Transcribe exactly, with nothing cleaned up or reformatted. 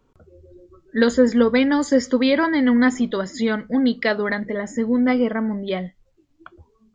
Los eslovenos estuvieron en una situación única durante la Segunda Guerra Mundial.